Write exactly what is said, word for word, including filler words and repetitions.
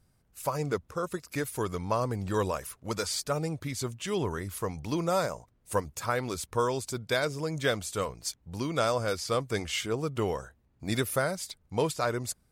Find the perfect gift for the mom in your life with a stunning piece of jewelry from Blue Nile. From timeless pearls to dazzling gemstones, Blue Nile has something she'll adore. Need it fast? Most items